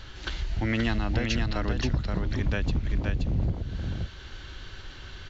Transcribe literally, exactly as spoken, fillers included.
У меня на даче второй друг, второй предатель, предатель.